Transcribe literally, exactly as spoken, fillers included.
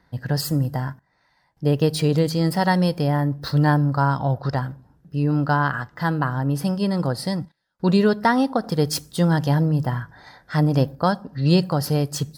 네, 그렇습니다. 내게 죄를 지은 사람에 대한 분함과 억울함, 미움과 악한 마음이 생기는 것은 우리로 땅의 것들에 집중하게 합니다. 하늘의 것, 위의 것에 집중하게